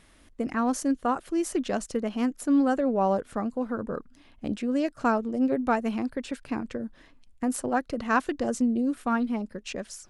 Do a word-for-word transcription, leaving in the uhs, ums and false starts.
Then Allison thoughtfully suggested a handsome leather wallet for Uncle Herbert, and Julia Cloud lingered by the handkerchief counter and selected half a dozen new fine handkerchiefs.